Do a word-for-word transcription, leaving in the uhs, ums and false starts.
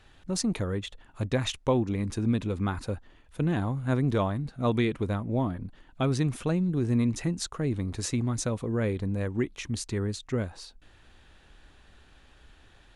Thus encouraged, I dashed boldly into the middle of matter, for now, having dined, albeit without wine, I was inflamed with an intense craving to see myself arrayed in their rich, mysterious dress.